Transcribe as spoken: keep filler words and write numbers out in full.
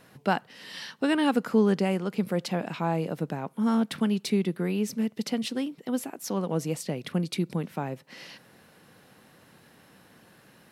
But we're going to have a cooler day, looking for a te- high of about oh, twenty-two degrees potentially. It was that's all it was yesterday, twenty-two point five.